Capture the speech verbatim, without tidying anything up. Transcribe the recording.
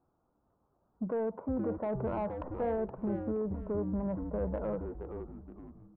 The two decide to ask Sarah to refuse to administer the oath.